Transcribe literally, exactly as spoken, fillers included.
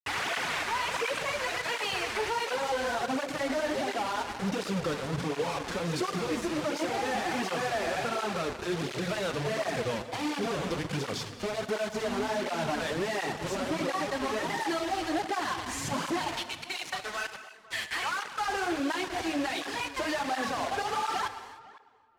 見た瞬間に本当わーって感じでちょっとびっくりしましたね。やったらなんかでかいなと思ったんですけど本当びっくりしました。それプラチナ華やかな感じでね世界でも私の思いの中さあ頑張るナインティナインそれじゃあ参りましょう。どうぞ。